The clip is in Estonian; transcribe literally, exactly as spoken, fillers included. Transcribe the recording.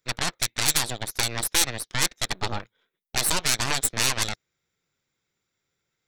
ja praktika igasuguste investeerimisprojektide puhul ei sobi kahjuks meie veel